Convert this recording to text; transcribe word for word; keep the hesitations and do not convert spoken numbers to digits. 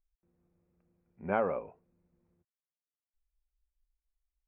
narrow,